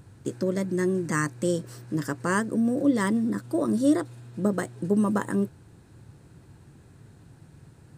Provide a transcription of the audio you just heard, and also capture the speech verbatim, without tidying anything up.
Di tulad ng dati na kapag umuulan, naku, ang hirap baba, bumaba ang